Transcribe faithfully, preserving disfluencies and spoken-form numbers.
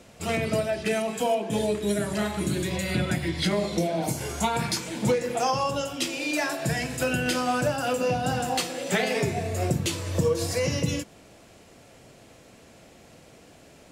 Playing on that downfall, going through that rocket with the hand like a jump ball. I, with all of me, I thank the Lord above. Hey, for sending